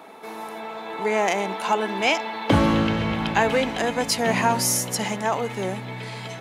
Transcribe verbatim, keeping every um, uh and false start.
Rhea and Colin met. I went over to her house to hang out with her,